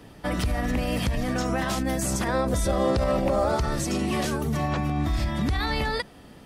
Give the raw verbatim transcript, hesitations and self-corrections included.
Hanging around this town for so long, was you?